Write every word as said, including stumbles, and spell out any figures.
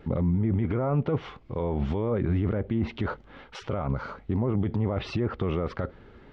мигрантов в европейских странах. И, может быть, не во всех тоже, как